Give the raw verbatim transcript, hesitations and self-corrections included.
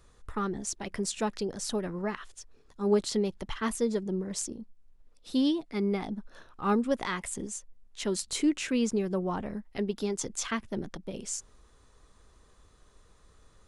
promise by constructing a sort of raft on which to make the passage of the Mersey. He and Neb, armed with axes, chose two trees near the water and began to attack them at the base.